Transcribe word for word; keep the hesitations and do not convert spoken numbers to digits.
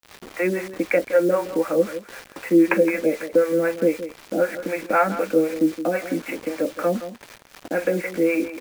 Do this to get your local host to tell you about stuff like me. The host can be found by going to I P chicken dot com, and basically